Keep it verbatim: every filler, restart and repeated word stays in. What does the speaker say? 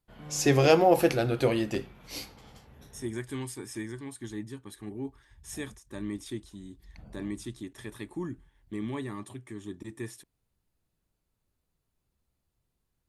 C'est vraiment en fait la notoriété. C'est exactement ça, c'est exactement ce que j'allais dire parce qu'en gros, certes, t'as le métier qui, t'as le métier qui est très très cool, mais moi, il y a un truc que je déteste